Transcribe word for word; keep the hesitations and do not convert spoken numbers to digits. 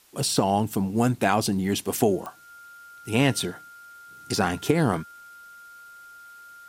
a song from one thousand years before? The answer is Ein Kerem.